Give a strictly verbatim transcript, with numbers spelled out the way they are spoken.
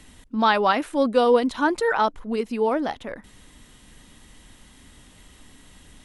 My wife will go and hunt her up with your letter.